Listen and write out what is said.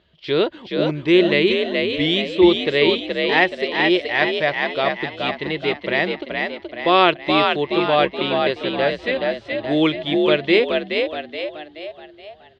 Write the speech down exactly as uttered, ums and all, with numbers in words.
च उंदे लई बीस सौ त्रेई S A F F cup जीतने दे परैंत भारतीय फुटबाल टीम दे सदस्य गोलकीपर दे